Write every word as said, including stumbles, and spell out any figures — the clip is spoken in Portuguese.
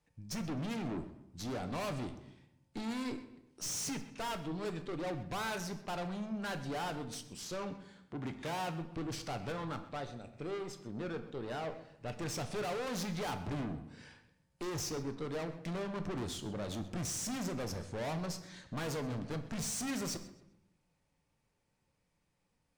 de domingo, dia nove, e citado no editorial Base para uma inadiável discussão, publicado pelo Estadão na página três, primeiro editorial da terça-feira, onze de abril. Esse editorial clama por isso. O Brasil precisa das reformas, mas ao mesmo tempo precisa se